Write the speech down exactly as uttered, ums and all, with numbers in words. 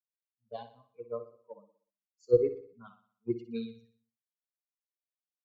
Dano is also called Surit Na, which means